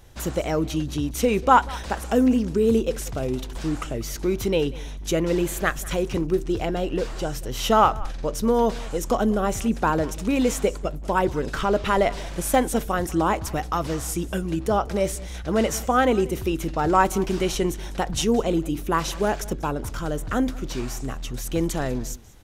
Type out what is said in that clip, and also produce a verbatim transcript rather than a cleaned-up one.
of the L G G two, but that's only really exposed through close scrutiny. Generally, snaps taken with the M eight look just as sharp. What's more, it's got a nicely balanced, realistic but vibrant colour palette. The sensor finds light where others see only darkness, and when it's finally defeated by lighting conditions, that dual L E D flash works to balance colours and produce natural skin tones.